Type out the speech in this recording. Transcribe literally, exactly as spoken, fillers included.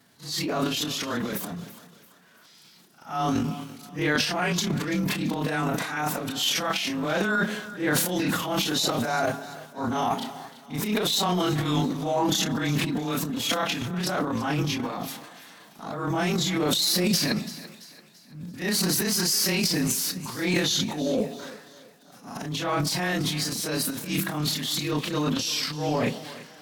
See, I'll just story with them. Um, they are trying to bring people down a path of destruction, whether they are fully conscious of that or not. You think of someone who longs to bring people with them destruction, who does that remind you of? Uh, it reminds you of Satan. This is, this is Satan's greatest goal. Uh, in John ten, Jesus says the thief comes to steal, kill, and destroy.